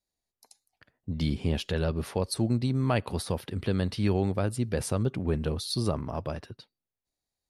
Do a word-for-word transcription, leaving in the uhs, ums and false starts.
Die Hersteller bevorzugen die Microsoft-Implementierung, weil sie besser mit Windows zusammenarbeitet.